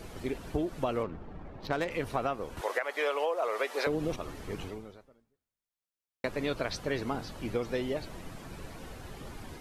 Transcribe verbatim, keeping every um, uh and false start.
Es decir, pu balón. Sale enfadado. Porque ha metido el gol a los veinte segundos, a los dieciocho segundos exactamente. Ha tenido otras tres más y dos de ellas